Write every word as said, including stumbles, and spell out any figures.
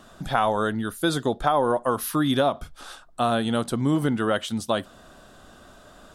power and your physical power are freed up, uh, you know, to move in directions like